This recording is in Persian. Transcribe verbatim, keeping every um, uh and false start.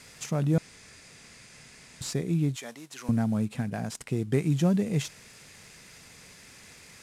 استرالیا توسعه جدید رونمایی کرده است که به ایجاد